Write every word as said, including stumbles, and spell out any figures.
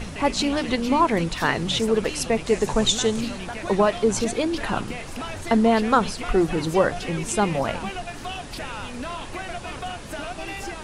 Had she lived in modern times, she would have expected the question, what is his income? A man must prove his worth in some way.